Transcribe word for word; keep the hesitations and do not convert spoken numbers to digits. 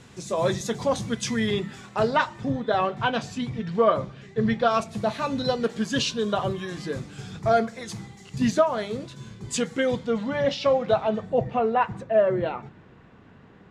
exercise. It's a cross between a lat pull down and a seated row in regards to the handle and the positioning that I'm using. Um, it's designed to build the rear shoulder and upper lat area.